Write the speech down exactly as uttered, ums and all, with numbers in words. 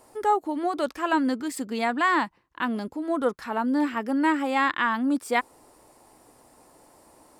नों गावखौ मदद खालामनो गोसो गैयाब्ला आं नोंखौ मदद खालामनो हागोन ना हाया आं मिथिया।